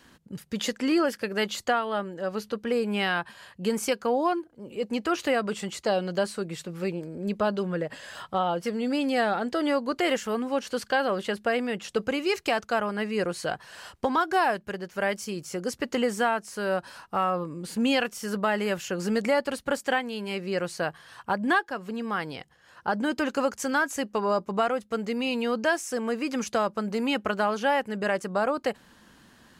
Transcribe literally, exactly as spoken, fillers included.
впечатлилась, когда читала выступление генсека ООН. Это не то, что я обычно читаю на досуге, чтобы вы не подумали. Тем не менее, Антонио Гутерриш, он вот что сказал, вы сейчас поймете, что прививки от коронавируса помогают предотвратить госпитализацию, смерть заболевших, замедляют распространение вируса. Однако, внимание, одной только вакцинацией побороть пандемию не удастся, и мы видим, что пандемия продолжает набирать обороты.